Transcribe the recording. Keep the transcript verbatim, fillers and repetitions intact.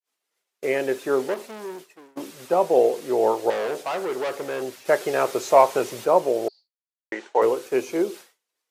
And if you're looking to double your rolls, I would recommend checking out the Softness Double Roll toilet tissue.